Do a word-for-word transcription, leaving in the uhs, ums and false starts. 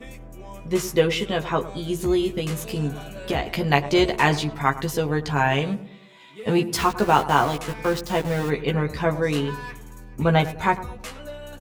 this notion of how easily things can get connected as you practice over time. And we talk about that, like the first time we were in recovery, when I practiced